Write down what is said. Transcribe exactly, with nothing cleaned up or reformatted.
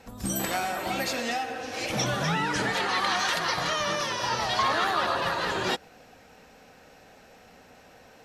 야, 컬렉션이야?